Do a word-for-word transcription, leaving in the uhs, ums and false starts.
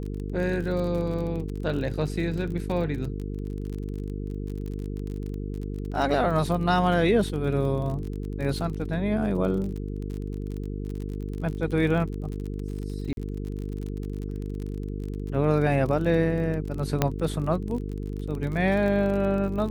Pero tan lejos sigue ser mi favorito. Ah, claro, no son nada maravillosos, pero de que son entretenidos, igual me entretuvieron. Sí. Recuerdo que a mi papá le, cuando se compró su notebook, su primer notebook,